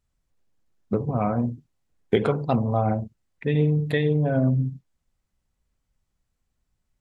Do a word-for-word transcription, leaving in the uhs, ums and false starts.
Đúng rồi, thì có thành là cái cái ờ,